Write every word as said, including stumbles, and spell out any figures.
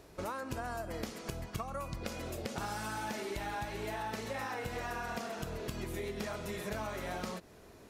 andare, coro. Ai ai ai ai ai, il figlio di Troia.